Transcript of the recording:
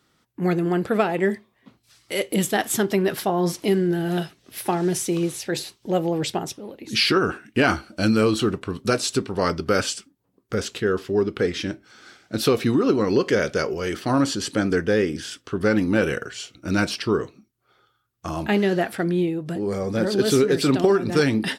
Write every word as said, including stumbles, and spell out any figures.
more than one provider. Is that something that falls in the pharmacy's first level of responsibilities? Sure. Yeah. And those are to, that's to provide the best, best care for the patient. And so if you really want to look at it that way, pharmacists spend their days preventing med errors. And that's true. Um, I know that from you, but well, that's it's, a, it's an important thing.